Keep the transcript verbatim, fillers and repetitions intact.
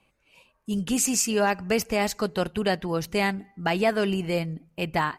Inkisizioak beste asko torturatu ostean, Valladoliden eta